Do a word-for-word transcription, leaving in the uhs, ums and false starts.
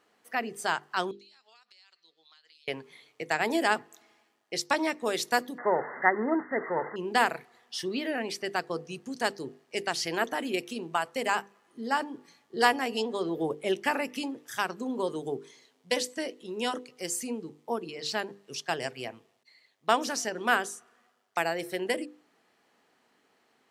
Eskaritza handiagoa behar dugu Madrilen. Eta gainera, Espainiako estatuko gainontzeko indar subiranistetako diputatu eta senatariekin batera lan, lana egingo dugu, elkarrekin jardungo dugu. Beste inork ezin du hori esan Euskal Herrian. Vamos a ser más para defender